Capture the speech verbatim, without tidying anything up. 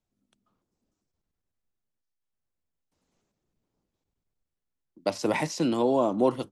بس باحس إن هو مُرهق